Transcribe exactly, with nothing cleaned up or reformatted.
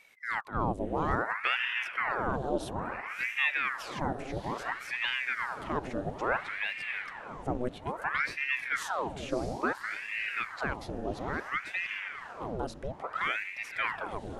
from which information showing Jackson was murdered and must be prepared.